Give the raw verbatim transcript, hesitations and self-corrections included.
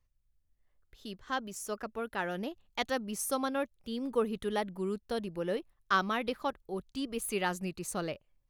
FIFA বিশ্বকাপৰ কাৰণে এটা বিশ্বমানৰ টীম গঢ়ি তোলাত গুৰুত্ব দিবলৈ আমাৰ দেশত অতি বেছি ৰাজনীতি চলে।